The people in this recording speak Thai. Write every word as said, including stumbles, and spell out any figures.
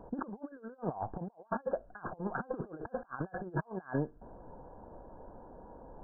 นี่คุณพูดไม่รู้เรื่องหรอผมบอกว่าให้อ่ะผมให้สุดๆเลยแค่สามนาทีเท่านั้น